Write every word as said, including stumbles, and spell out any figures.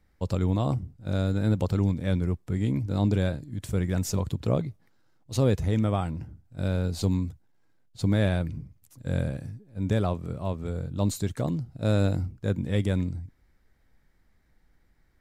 bataljoner. Den ene bataljonen er under oppbygging, den andre utfører grensevaktoppdrag. Og så har vi et heimevern eh, som, som er eh, en del av, av landstyrkene. Eh, det er en egen